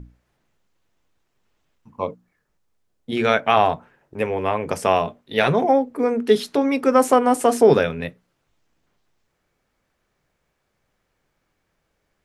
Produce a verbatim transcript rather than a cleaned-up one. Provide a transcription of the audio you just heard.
なんか意外、ああ、でもなんかさ、矢野くんって人見下さなさそうだよね。